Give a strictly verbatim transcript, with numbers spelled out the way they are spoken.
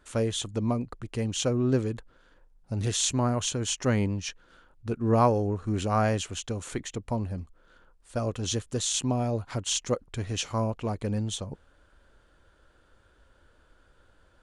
The face of the monk became so livid, and his smile so strange, that Raoul, whose eyes were still fixed upon him, felt as if this smile had struck to his heart like an insult.